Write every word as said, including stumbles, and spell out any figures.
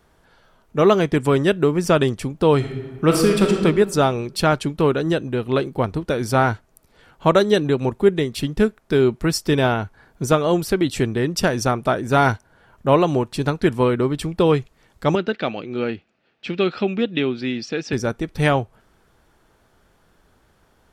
Đó là ngày tuyệt vời nhất đối với gia đình chúng tôi. Luật sư cho chúng tôi biết rằng cha chúng tôi đã nhận được lệnh quản thúc tại gia. Họ đã nhận được một quyết định chính thức từ Pristina rằng ông sẽ bị chuyển đến trại giam tại gia. Đó là một chiến thắng tuyệt vời đối với chúng tôi. Cảm ơn tất cả mọi người. Chúng tôi không biết điều gì sẽ xảy ra tiếp theo.